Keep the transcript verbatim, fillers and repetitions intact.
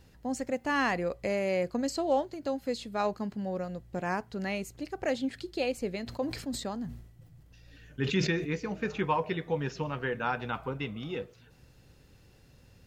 Bom, secretário, é, começou ontem, então, o Festival Campo Mourão no Prato, né? Explica pra gente o que é esse evento, como que funciona. Letícia, esse é um festival que ele começou, na verdade, na pandemia,